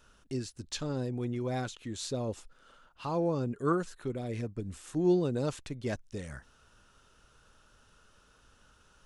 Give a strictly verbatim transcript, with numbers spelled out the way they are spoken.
is the time when you ask yourself, how on earth could I have been fool enough to get there?